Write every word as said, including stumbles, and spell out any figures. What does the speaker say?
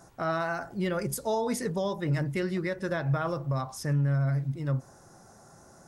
uh, you know, it's always evolving until you get to that ballot box and, uh, you know,